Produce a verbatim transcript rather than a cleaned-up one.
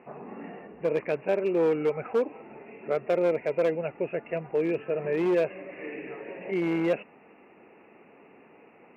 de rescatar lo, lo mejor, tratar de rescatar algunas cosas que han podido ser medidas y